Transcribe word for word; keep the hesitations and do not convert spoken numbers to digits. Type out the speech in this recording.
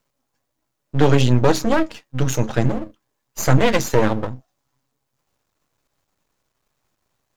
D'origine bosniaque, d'où son prénom, sa mère est serbe.